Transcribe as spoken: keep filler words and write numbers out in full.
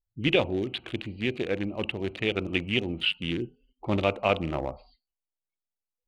Wiederholt kritisierte er den autoritären Regierungsstil Konrad Adenauers.